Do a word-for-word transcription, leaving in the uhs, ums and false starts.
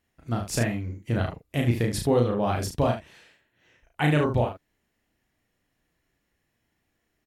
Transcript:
I'm not saying, you know, anything spoiler-wise, but I never bought